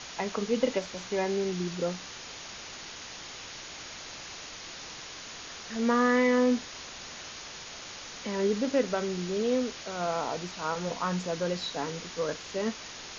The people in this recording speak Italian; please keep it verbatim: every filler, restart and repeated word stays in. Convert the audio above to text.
Al computer che sta scrivendo un libro. Ma è un, è un libro per bambini, eh, diciamo, anzi adolescenti forse.